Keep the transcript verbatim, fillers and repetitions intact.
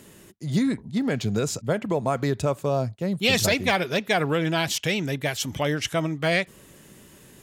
You you mentioned this. Vanderbilt might be a tough uh, game for Yes, Kentucky. they've got a, they've got a really nice team. They've got some players coming back.